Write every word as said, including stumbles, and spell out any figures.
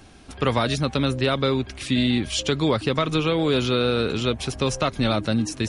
wprowadzić, natomiast diabeł tkwi w szczegółach. Ja bardzo żałuję, że, że przez te ostatnie lata nic z tej